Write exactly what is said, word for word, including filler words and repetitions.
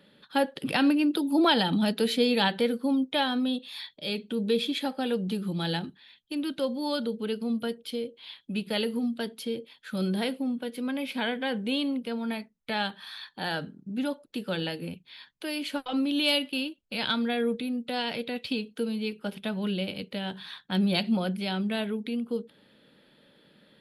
হয়তো আমি কিন্তু ঘুমালাম, হয়তো সেই রাতের ঘুমটা আমি একটু বেশি সকাল অবধি ঘুমালাম, কিন্তু তবুও দুপুরে ঘুম পাচ্ছে, বিকালে ঘুম পাচ্ছে, সন্ধ্যায় ঘুম পাচ্ছে, মানে সারাটা দিন কেমন একটা আহ, বিরক্তিকর লাগে। তো এই সব মিলিয়ে আর কি, এ আমরা রুটিনটা, এটা ঠিক তুমি যে কথাটা বললে, এটা আমি একমত যে আমরা রুটিন খুব